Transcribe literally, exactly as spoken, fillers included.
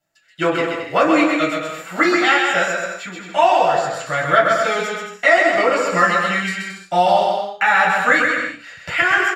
You'll get one week of free access to all our subscriber episodes and bonus Smarty Cues, all ad-free. Parents